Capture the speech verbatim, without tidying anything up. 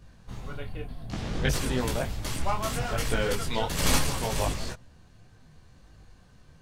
With a kid. Rest of the on left. Like the small, small box.